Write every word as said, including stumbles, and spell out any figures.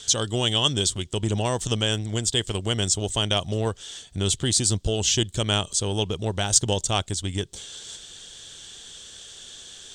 are going on this week. They'll be tomorrow for the men, Wednesday for the women, so we'll find out more. And those preseason polls should come out, so a little bit more basketball talk as we get